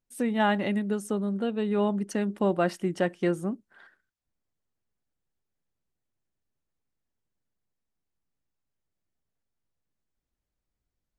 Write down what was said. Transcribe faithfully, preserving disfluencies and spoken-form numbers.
Yani eninde sonunda ve yoğun bir tempo başlayacak yazın.